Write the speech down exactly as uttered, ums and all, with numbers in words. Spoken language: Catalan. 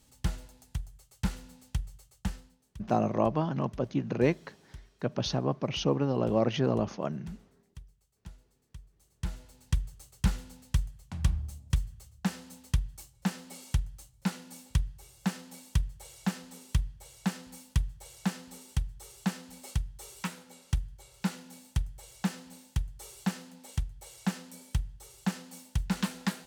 La roba en el petit rec que passava per sobre de la gorja de la font.